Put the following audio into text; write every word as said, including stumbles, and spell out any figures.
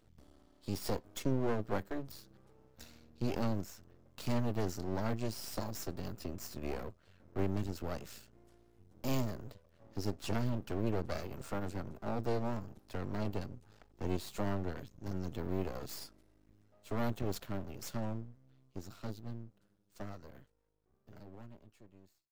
He set two world records. He owns Canada's largest salsa dancing studio, where he met his wife, and has a giant Dorito bag in front of him all day long to remind him that he's stronger than the Doritos. Toronto is currently his home. He's a husband, father, and I want to introduce